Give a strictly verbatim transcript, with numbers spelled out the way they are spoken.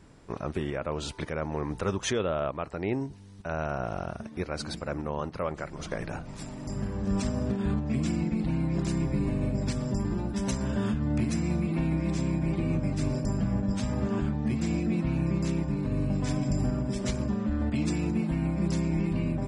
En fi, ara us explicarem una traducció de Marta Nin, eh, i res, que esperem no entrebancar-nos gaire.